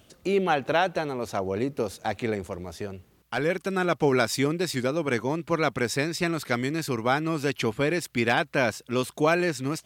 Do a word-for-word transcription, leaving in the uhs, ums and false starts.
y maltratan a los abuelitos. Aquí la información. Alertan a la población de Ciudad Obregón por la presencia en los camiones urbanos de choferes piratas, los cuales no están